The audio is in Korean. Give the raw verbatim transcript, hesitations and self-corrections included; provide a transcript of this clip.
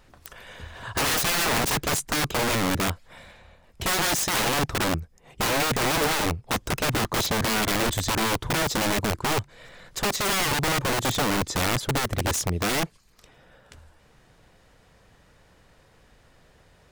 안녕하세요. 원샷캐스터 김영입니다. 케이비에스 영화 토론, 영화 병원을 어떻게 볼 것인가 라는 주제로 토론 진행하고 있고요. 청취자 여러분이 보내주신 문자 소개해드리겠습니다.